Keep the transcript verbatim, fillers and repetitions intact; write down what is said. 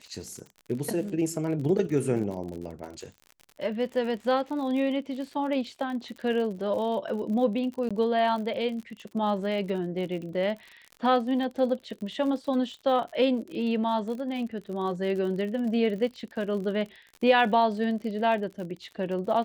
açıkçası. Ve bu sebeple Evet. de insanlar hani bunu da göz önüne almalılar bence. Evet, evet. Zaten o yönetici sonra işten çıkarıldı. O e, mobbing uygulayan da en küçük mağazaya gönderildi. Tazminat alıp çıkmış ama sonuçta en iyi mağazadan en kötü mağazaya gönderildi mi? Diğeri de çıkarıldı ve diğer bazı yöneticiler de tabii çıkarıldı.